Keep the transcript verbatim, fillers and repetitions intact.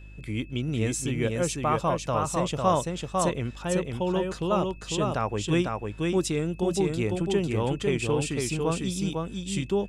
于明年四月二十八号到三十号在 Empire Polo Club 盛大回归。目前公布演出阵容可以说是星光熠熠，许多